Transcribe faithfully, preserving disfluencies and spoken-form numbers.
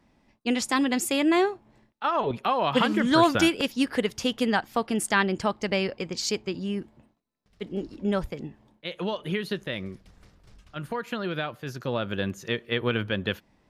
You understand what I'm saying now? Oh, oh, one hundred percent. Would have loved it if you could have taken that fucking stand and talked about the shit that you... But n nothing. It, well, here's the thing. Unfortunately, without physical evidence, it, it would have been difficult